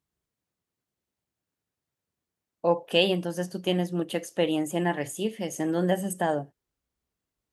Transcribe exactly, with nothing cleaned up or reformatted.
Ok, entonces tú tienes mucha experiencia en arrecifes. ¿En dónde has estado?